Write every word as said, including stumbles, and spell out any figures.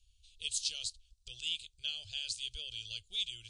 It's just the league now has the ability, like we do, to